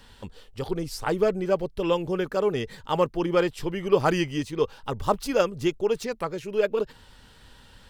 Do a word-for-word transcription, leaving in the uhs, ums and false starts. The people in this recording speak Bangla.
যখন এই সাইবার নিরাপত্তা লঙ্ঘনের কারণে আমার পরিবারের ছবিগুলো হারিয়ে গিয়েছিল আর ভাবছিলাম যে করেছে তাকে শুধু একবার